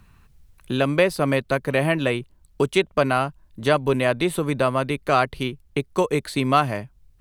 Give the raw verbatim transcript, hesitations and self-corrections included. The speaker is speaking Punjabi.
ਲੰਬੇ ਸਮੇਂ ਤੱਕ ਰਹਿਣ ਲਈ ਉਚਿਤ ਪਨਾਹ ਜਾਂ ਬੁਨਿਆਦੀ ਸੁਵਿਧਾਵਾਂ ਦੀ ਘਾਟ ਹੀ ਇੱਕੋ ਇੱਕ ਸੀਮਾ ਹੈ।